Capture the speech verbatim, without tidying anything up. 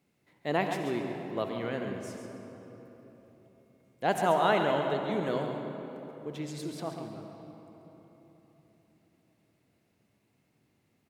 and actually loving your enemies. That's how I know that you know what Jesus was talking about.